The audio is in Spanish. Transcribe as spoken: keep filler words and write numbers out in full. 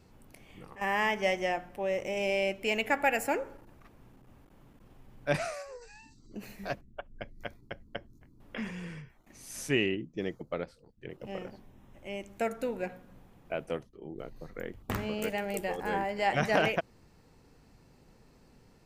No. Ah, ya, ya. Pues, eh, ¿tiene caparazón? Sí, tiene caparazón, tiene Eh, caparazón. eh, tortuga. La tortuga, correcto, Mira, correcto, mira. Ah, correcto. ya, ya le,